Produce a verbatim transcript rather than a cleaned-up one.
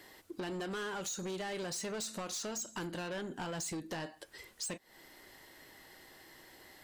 L'endemà el sobirà i les seves forces entraren a la ciutat.